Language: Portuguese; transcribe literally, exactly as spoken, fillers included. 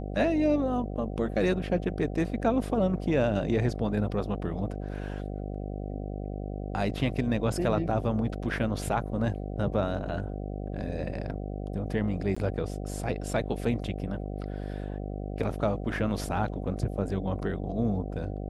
É, e a, a- a porcaria do chat G P T ficava falando que ia, ia responder na próxima pergunta. Aí tinha aquele negócio que ela Entendi. tava muito puxando o saco, né? Tava. é, tem um termo em inglês lá que é o psy- sycophantic, né? Que ela ficava puxando o saco quando você fazia alguma pergunta.